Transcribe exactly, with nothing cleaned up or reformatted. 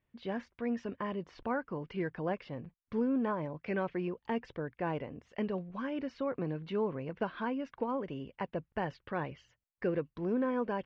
Just bring some added sparkle to your collection. Blue Nile can offer you expert guidance and a wide assortment of jewelry of the highest quality at the best price. Go to Blue Nile dot